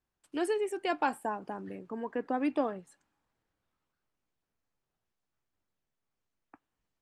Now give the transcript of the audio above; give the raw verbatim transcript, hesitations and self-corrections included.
No sé si eso te ha pasado también, como que tú has visto eso.